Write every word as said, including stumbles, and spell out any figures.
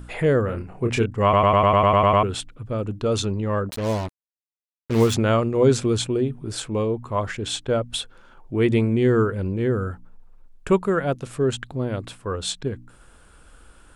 heron, which had dropped about a dozen yards off, and was now noiselessly, with slow, cautious steps, wading nearer and nearer, took her at the first glance for a stick.